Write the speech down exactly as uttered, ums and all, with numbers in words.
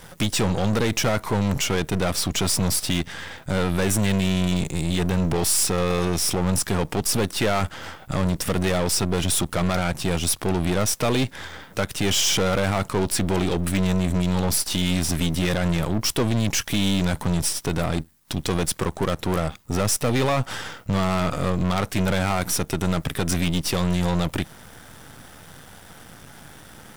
Píťom Ondrejčákom, čo je teda v súčasnosti väznený jeden boss slovenského podsvetia. Oni tvrdia o sebe, že sú kamaráti a že spolu vyrastali. Taktiež Rehákovci boli obvinení v minulosti z vydierania účtovníčky, nakoniec teda aj túto vec prokuratúra zastavila. No a Martin Rehák sa teda napríklad zviditeľnil napríklad